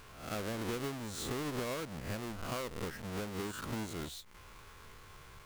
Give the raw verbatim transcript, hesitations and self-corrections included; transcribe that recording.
Uh, Van Gogh, Soledad, and Power Push, and then those cruisers.